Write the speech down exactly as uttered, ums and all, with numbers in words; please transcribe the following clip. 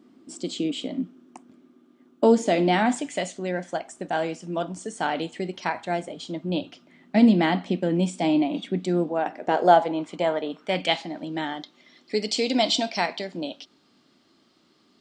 institution. Also, Nowra successfully reflects the values of modern society through the characterisation of Nick. Only mad people in this day and age would do a work about love and infidelity. They're definitely mad. Through the two-dimensional character of Nick,